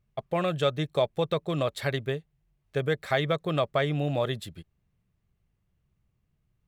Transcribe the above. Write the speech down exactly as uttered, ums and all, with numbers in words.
ଆପଣ ଯଦି କପୋତକୁ ନ ଛାଡ଼ିବେ, ତେବେ ଖାଇବାକୁ ନ ପାଇ ମୁଁ ମରିଯିବି ।